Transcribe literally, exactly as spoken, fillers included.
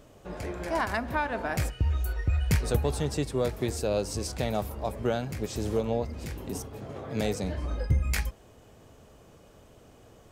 Yeah, I'm proud of us. The opportunity to work with uh, this kind of, of brand, which is remote, is amazing.